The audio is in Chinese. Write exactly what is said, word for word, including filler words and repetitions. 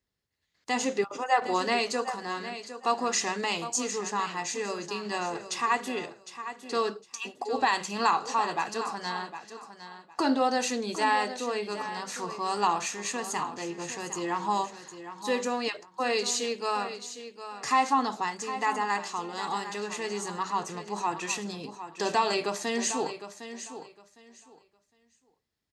但是比如说在国内就可能包括审美技术上还是有一定的差距，就挺古板挺老套的吧，就可能更多的是你在做一个可能符合老师设想的一个设计，然后最终也不会是一个开放的环境，大家来讨论哦你这个设计怎么好怎么不好，只是你得到了一个分数。